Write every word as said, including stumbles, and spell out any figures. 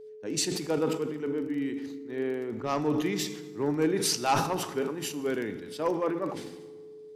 და ისეთი გადაწყვეტილებები გამოდის, რომელიც ლახავს ქვეყნის სუვერენიტეტს. საუბარი მაქვს